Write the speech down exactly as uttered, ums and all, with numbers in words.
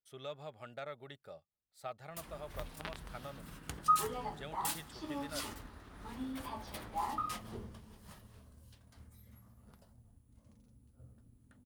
ସୁଲଭ ଭଣ୍ଡାରଗୁଡ଼ିକ ସାଧାରଣତଃ ପ୍ରଥମ ସ୍ଥାନ ନୁହେଁ, ଯେଉଁଠିକି ଛୁଟି ଦିନରେ